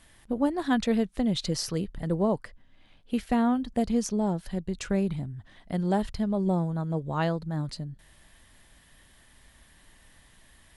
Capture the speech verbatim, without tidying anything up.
But when the hunter had finished his sleep and awoke, he found that his love had betrayed him and left him alone on the wild mountain.